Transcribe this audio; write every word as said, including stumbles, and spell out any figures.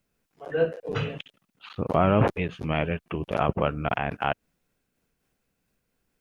Swarup is married to Aparna, an artist.